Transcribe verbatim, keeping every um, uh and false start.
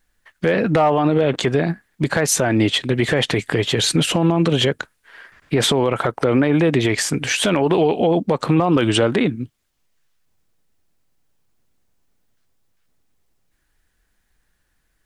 Ve davanı belki de birkaç saniye içinde, birkaç dakika içerisinde sonlandıracak. Yasal olarak haklarını elde edeceksin. Düşünsene o da o, o bakımdan da güzel değil mi?